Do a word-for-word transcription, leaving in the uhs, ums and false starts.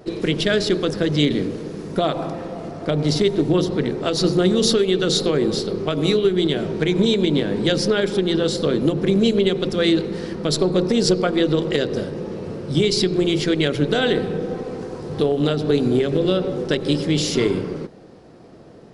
К причастию подходили как? Как действительно, Господи, осознаю свое недостоинство, помилуй меня, прими меня, я знаю, что недостоин, но прими меня по твоей, поскольку Ты заповедал это. Если бы мы ничего не ожидали, то у нас бы не было таких вещей.